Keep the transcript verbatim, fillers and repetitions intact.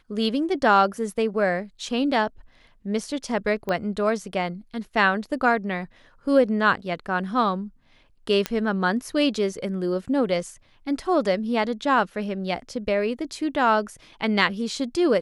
Leaving the dogs as they were, chained up, Mister Tebrick went indoors again and found the gardener, who had not yet gone home, gave him a month's wages in lieu of notice, and told him he had a job for him yet to bury the two dogs and that he should do it